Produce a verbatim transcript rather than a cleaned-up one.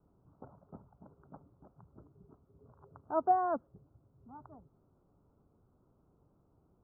How fast? Nothing.